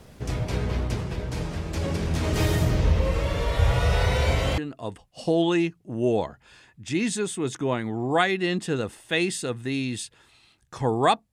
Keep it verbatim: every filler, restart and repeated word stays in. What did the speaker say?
Of holy war. Jesus was going right into the face of these corrupt